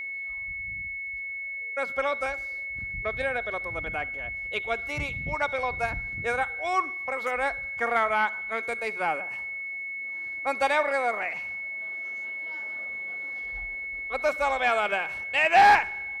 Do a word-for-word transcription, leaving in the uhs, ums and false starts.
Unes pelotes no tiren a pelotes de petanca. I quan tiri una pelota, hi haurà una persona que raurà. No entendeix nada. No enteneu res de res. On està la meva dona? Nena!